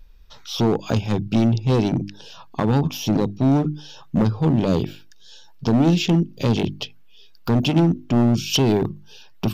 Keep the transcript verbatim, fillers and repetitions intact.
So I have been hearing about Singapore my whole life. The musician added, continuing to save